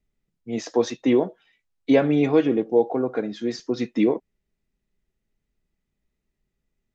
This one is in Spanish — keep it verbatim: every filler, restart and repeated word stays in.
mi dispositivo, y a mi hijo yo le puedo colocar en su dispositivo